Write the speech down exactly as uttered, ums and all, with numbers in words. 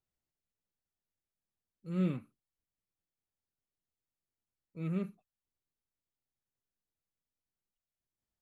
Mm, mm-hmm.